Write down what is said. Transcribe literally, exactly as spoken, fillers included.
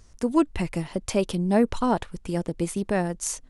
The woodpecker had taken no part with the other busy birds.